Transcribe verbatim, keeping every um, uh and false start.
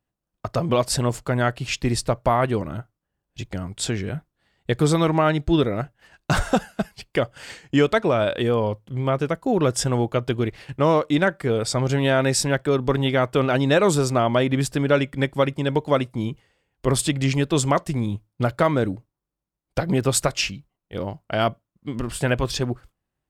A tam byla cenovka nějakých čtyři sta páďo, ne? Říkám, cože? Jako za normální pudr, ne? Říkám, jo takhle, jo, máte takovouhle cenovou kategorii. No jinak samozřejmě já nejsem nějaký odborník, já to ani nerozeznám, a i kdybyste mi dali nekvalitní nebo kvalitní, prostě když mě to zmatní na kameru, tak mě to stačí, jo. A já prostě nepotřebuji,